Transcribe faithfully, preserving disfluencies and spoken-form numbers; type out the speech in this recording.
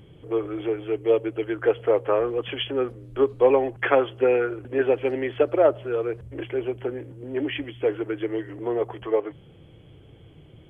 że, że byłaby to wielka strata. Oczywiście no, bolą każde niezałatwione miejsca pracy, ale myślę, że to nie, nie musi być tak, że będziemy monokulturowy